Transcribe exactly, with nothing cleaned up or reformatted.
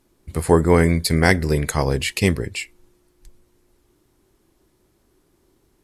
before going to Magdalene College, Cambridge.